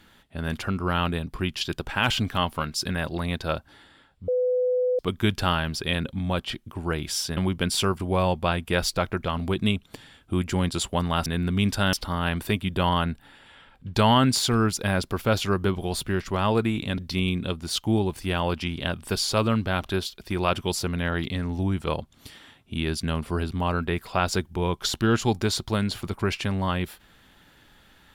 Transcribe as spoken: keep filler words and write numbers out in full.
and then turned around and preached at the Passion Conference in Atlanta. But good times and much grace. And we've been served well by guest Doctor Don Whitney, who joins us one last. In the meantime, time, thank you, Don. Don serves as Professor of Biblical Spirituality and Dean of the School of Theology at the Southern Baptist Theological Seminary in Louisville. He is known for his modern-day classic book, Spiritual Disciplines for the Christian Life.